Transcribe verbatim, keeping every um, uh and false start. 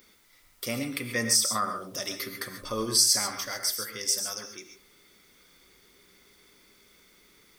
Cannon convinced Arnold that he could compose soundtracks for his and other people.